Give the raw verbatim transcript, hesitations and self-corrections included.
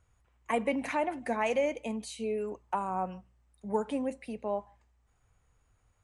I've been kind of guided into um, working with people